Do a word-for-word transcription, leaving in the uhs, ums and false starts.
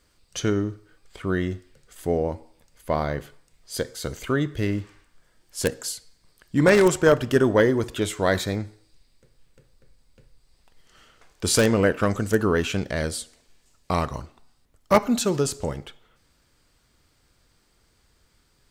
two, three, four, five, six. So three p, six. You may also be able to get away with just writing the same electron configuration as argon. Up until this point,